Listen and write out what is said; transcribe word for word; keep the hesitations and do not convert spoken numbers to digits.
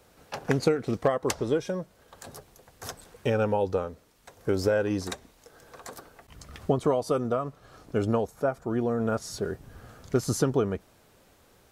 insert it to the proper position, and I'm all done. It was that easy. Once we're all said and done, there's no theft relearn necessary. This is simply